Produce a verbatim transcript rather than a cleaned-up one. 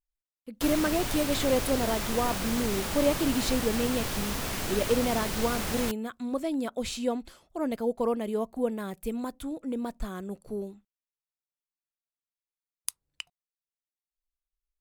Kĩrĩma gĩkĩ gĩcoretwo na rangi wa blue kũrĩa kĩrigicĩirio nĩ nyeki ĩrĩa ĩrĩ na rangi wa green. Mũthenya ũcio ũroneka gũkorwo na riũa kuona atĩ matu nĩ matanũku.